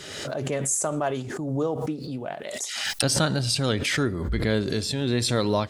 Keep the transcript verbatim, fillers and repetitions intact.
against somebody who will beat you at it. That's not necessarily true, because as soon as they start locking